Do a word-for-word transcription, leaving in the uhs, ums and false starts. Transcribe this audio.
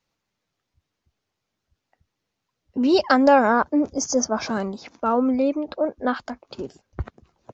Wie andere Arten ist es wahrscheinlich baumlebend und nachtaktiv.